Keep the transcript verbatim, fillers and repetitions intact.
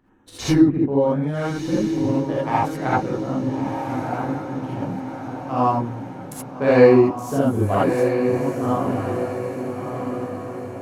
two people in the United States they ask after them. Um, they send advice. Um,